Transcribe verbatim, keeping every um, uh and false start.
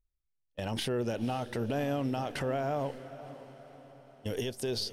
And I'm sure that knocked her down, knocked her out. You know, if this